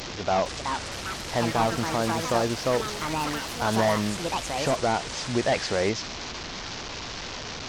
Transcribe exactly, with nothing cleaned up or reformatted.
is about ten thousand times the size of Salt, and then, and then shot that with X-rays,